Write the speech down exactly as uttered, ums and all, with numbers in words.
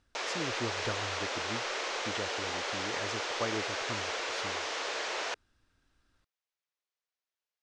Seemed to feel dumb and wickedly, ejaculated he, as if quite overcome with concern.